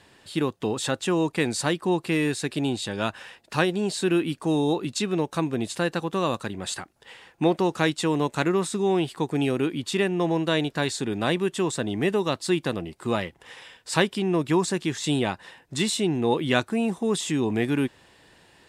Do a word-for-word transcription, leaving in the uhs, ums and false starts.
広人社長兼最高経営責任者が退任する意向を一部の幹部に伝えたことが分かりました。元会長のカルロス・ゴーン被告による一連の問題に対する内部調査に目処がついたのに加え、最近の業績不振や自身の役員報酬をめぐる